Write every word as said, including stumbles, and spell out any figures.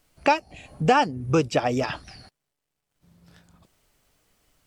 dan berjaya.